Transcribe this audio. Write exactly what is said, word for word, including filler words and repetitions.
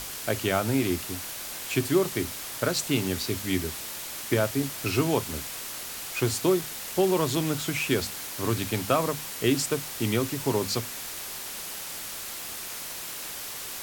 океаны и реки. Четвертый – растения всех видов. Пятый – животных. Шестой – полуразумных существ, вроде кентавров, эйстов и мелких уродцев.